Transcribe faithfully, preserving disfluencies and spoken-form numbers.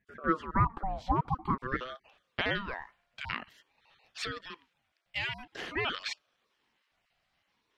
was representatively area tough. So the Empress